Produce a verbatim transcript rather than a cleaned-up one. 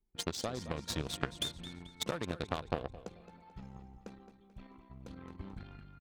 the side bug seal strips, starting at the top hole.